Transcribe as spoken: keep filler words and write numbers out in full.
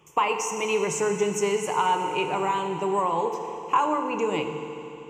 spikes, mini resurgences um, around the world. How are we doing?